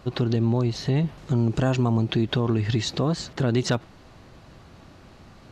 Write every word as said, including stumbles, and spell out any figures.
Alături de Moise, în preajma Mântuitorului Hristos, tradiția